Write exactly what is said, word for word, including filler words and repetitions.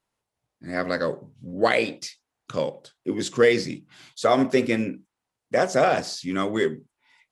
and have like a white cult. It was crazy. So I'm thinking, that's us, you know, we're,